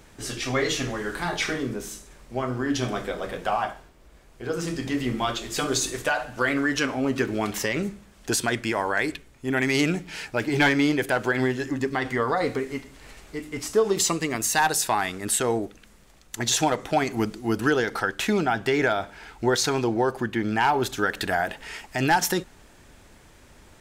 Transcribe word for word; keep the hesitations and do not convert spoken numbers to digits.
the situation where you're kind of treating this one region like a, like a dial. It doesn't seem to give you much. It's if that brain region only did one thing, this might be all right. You know what I mean? Like, you know what I mean? If that brain region, it might be all right, but it, it, it still leaves something unsatisfying. And so I just want to point with, with really a cartoon, not data, where some of the work we're doing now is directed at. And that's the